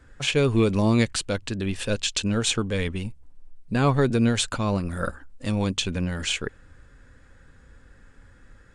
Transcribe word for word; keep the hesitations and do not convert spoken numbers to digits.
Russia, who had long expected to be fetched to nurse her baby, now heard the nurse calling her and went to the nursery.